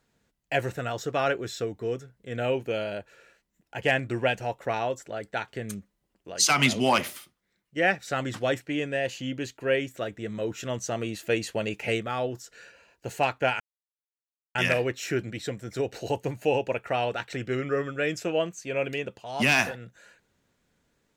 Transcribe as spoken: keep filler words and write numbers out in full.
everything else about it was so good. You know, the again the red hot crowd, like that can like Sammy's you know, wife. Yeah, Sammy's wife being there, she was great. Like the emotion on Sammy's face when he came out, the fact that I yeah. know it shouldn't be something to applaud them for, but a crowd actually booing Roman Reigns for once. You know what I mean? The parts yeah. and